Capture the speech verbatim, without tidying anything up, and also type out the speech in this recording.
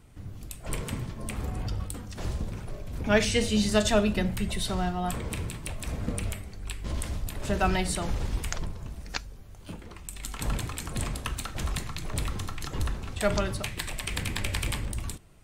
No ještě, že začal víkend, píčusové, vole. Protože tam nejsou. Čau, polico.